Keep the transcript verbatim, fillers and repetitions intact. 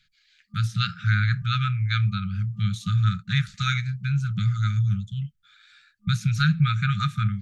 بس لا، حاجات بلبن جامدة. أنا بحب الصراحة أي فطار جديد بينزل بروح أجربها على طول. بس من ساعة ما كانوا قفلوا